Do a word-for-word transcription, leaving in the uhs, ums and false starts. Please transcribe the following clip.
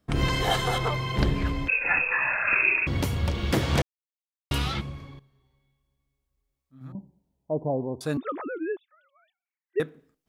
Mm-hmm. Okay, well, send. Yep.